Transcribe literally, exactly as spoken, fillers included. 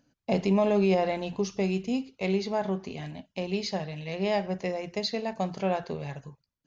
Etimologiaren ikuspegitik, elizbarrutian elizaren legeak bete daitezela kontrolatu behar du.